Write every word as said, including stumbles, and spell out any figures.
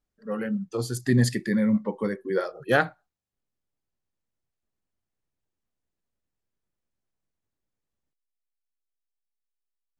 problema. Entonces tienes que tener un poco de cuidado, ¿ya?